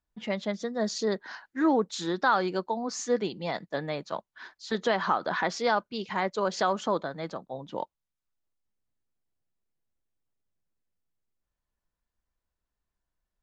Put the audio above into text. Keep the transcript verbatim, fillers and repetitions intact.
全程真的是入职到一个公司里面的那种是最好的，还是要避开做销售的那种工作。